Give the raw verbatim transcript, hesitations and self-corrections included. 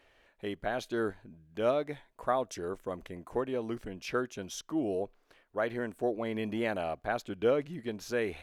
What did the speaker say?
Hey, Pastor Doug Croucher from Concordia Lutheran Church and School right here in Fort Wayne, Indiana. Pastor Doug, you can say